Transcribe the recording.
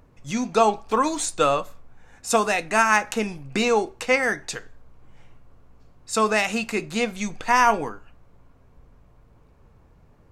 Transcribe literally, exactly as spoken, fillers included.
You go through stuff so that God can build character, so that he could give you power.